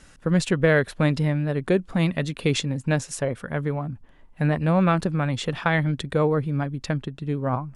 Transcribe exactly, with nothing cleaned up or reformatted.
For Mister Bear explained to him that a good plain education is necessary for everyone, and that no amount of money should hire him to go where he might be tempted to do wrong.